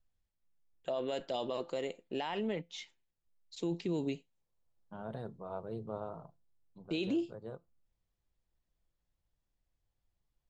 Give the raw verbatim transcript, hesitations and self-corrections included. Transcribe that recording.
तौबा तौबा करे, लाल मिर्च, सूखी वो भी। अरे वाह भाई वाह, दीदी। गजब गजब।